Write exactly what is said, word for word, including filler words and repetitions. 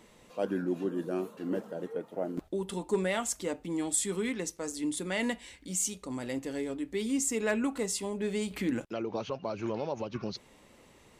Pas de logo dedans, le mètre carré fait trois mille. Autre commerce qui a pignon sur rue l'espace d'une semaine, ici comme à l'intérieur du pays, c'est la location de véhicules. La location par jour, moi ma voiture comme ça.